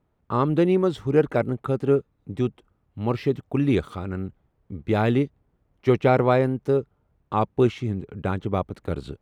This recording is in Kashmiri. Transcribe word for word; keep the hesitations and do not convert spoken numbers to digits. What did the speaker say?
آمدنی منٛز ہُرٮ۪ر کرنہٕ خٲطرٕ دِیُت مرشد قلی خانن بیالہِ، چوچاروایَن تہٕ آبپاشی ہٕنٛدِ ڈھانچہٕ باپتھ قرضہٕ۔